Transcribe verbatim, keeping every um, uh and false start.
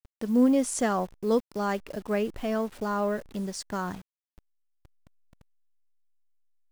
The moon itself looked like a great pale flower in the sky.